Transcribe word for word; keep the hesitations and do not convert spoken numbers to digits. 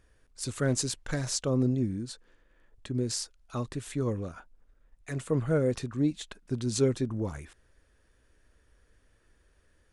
Sir Francis passed on the news to Miss Altifiorla, and from her it had reached the deserted wife.